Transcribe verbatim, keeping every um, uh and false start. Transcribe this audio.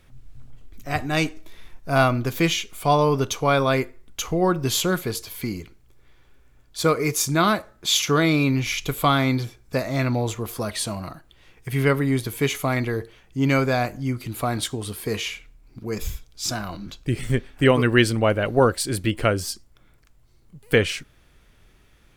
At night, um, the fish follow the twilight toward the surface to feed. So it's not strange to find that animals reflect sonar. If you've ever used a fish finder, you know that you can find schools of fish with sound. The, the only reason why that works is because fish